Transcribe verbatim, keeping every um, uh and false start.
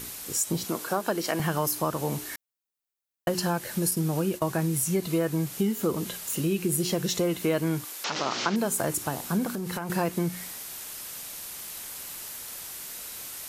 ist nicht nur körperlich eine Herausforderung. Im Alltag müssen neu organisiert werden, Hilfe und Pflege sichergestellt werden. Aber anders als bei anderen Krankheiten